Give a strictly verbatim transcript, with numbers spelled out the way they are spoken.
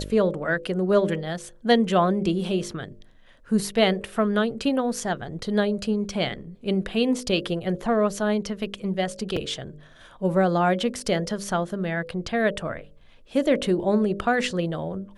fieldwork in the wilderness than John D. Haseman, who spent from nineteen oh seven to nineteen ten in painstaking and thorough scientific investigation over a large extent of South American territory, hitherto only partially known